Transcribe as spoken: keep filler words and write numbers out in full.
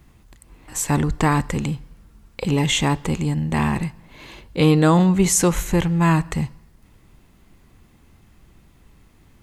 Salutateli e lasciateli andare e non vi soffermate